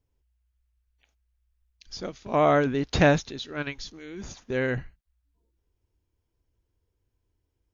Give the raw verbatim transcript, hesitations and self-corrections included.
So far, the test is running smooth. There